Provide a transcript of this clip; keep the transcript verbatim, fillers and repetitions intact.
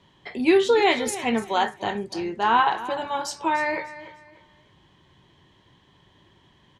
Usually I just kind of let them do that for the most part.